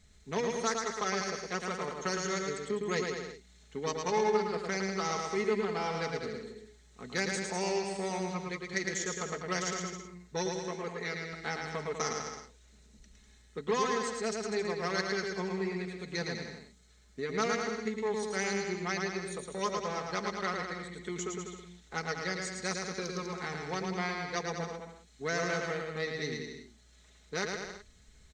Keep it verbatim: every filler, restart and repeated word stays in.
No sacrifice of effort or treasure is too great to uphold and defend our freedom and our liberty against all forms of dictatorship and aggression, both from within and from without. The glorious destiny of America is only in its beginning. The American people stand united in support of our democratic institutions and against despotism and one-man government wherever it may be. Their